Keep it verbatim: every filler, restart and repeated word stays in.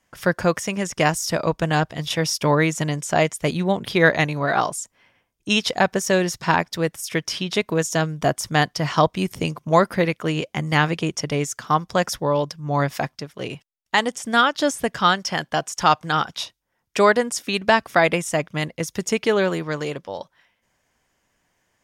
for coaxing his guests to open up and share stories and insights that you won't hear anywhere else. Each episode is packed with strategic wisdom that's meant to help you think more critically and navigate today's complex world more effectively. And it's not just the content that's top-notch. Jordan's Feedback Friday segment is particularly relatable.